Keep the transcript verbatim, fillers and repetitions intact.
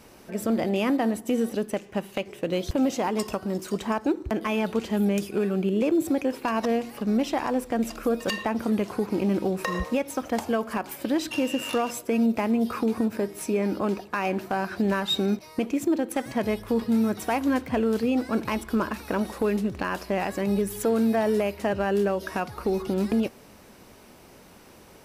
Gesund ernähren, dann ist dieses Rezept perfekt für dich. Vermische alle trockenen Zutaten, dann Eier, Butter, Milch, Öl und die Lebensmittelfarbe. Vermische alles ganz kurz und dann kommt der Kuchen in den Ofen. Jetzt noch das Low Carb Frischkäse Frosting, dann den Kuchen verzieren und einfach naschen. Mit diesem Rezept hat der Kuchen nur zweihundert Kalorien und eins Komma acht Gramm Kohlenhydrate, also ein gesunder, leckerer Low Carb Kuchen.